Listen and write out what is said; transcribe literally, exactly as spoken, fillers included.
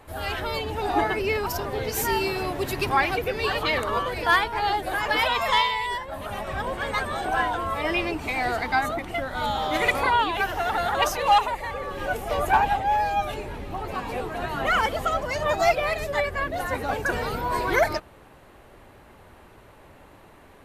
Hi, honey. How are you? So good to see you. Would you give me a hug for me? Bye, guys. I don't even care. I got a picture of... You're gonna cry. Yes, you are. Yeah, I just saw the way that my leg hurts.